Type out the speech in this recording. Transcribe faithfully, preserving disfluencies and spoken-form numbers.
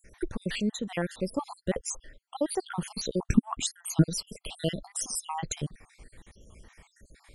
proportion to their physical habits, both adults ought to watch themselves with care and sincerity.